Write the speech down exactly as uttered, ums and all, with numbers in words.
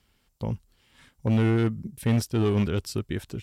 Och nu finns det då underrättelseuppgifter